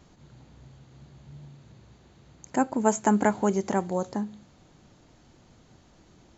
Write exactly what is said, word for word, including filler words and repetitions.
как у вас там проходит работа